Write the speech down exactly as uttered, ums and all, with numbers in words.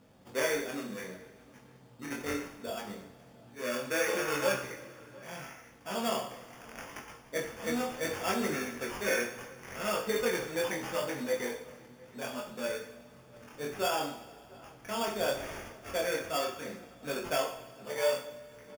Very onion. You can taste the onion. Yeah, very onion. I don't know. It's, it's, it's oniony like this. I don't know, it tastes like it's missing something to make it that much better. It's um kind of like a better solid thing. You know, the stout, like a